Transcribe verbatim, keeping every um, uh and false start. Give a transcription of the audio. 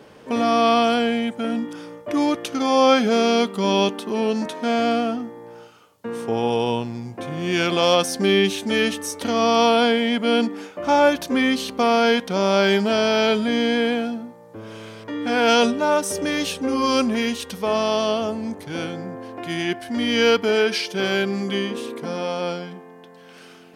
bleiben, du treuer Gott und Herr. Von dir lass mich nichts treiben, halt mich bei deiner Lehr. Herr, lass mich nur nicht wanken, gib mir Beständigkeit.